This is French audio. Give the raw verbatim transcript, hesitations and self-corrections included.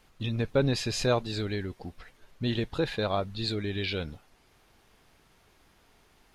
Il n'est pas nécessaire d'isoler le couple, mais il est préférable d'isoler les jeunes.